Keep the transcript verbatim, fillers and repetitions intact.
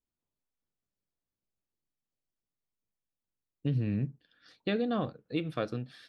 Mhm. Ja, genau, ebenfalls und